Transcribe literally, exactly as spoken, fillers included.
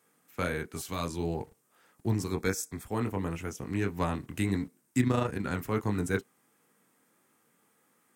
Weil das war so, unsere besten Freunde von meiner Schwester und mir waren, gingen immer in einem vollkommenen Selbst